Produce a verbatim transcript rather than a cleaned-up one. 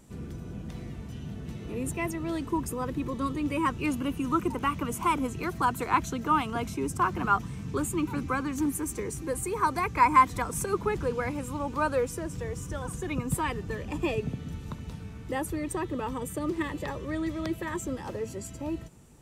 And these guys are really cool because a lot of people don't think they have ears, but if you look at the back of his head, his ear flaps are actually going, like she was talking about, listening for the brothers and sisters. But see how that guy hatched out so quickly where his little brother or sister is still sitting inside of their egg. That's what we were talking about, how some hatch out really, really fast and the others just take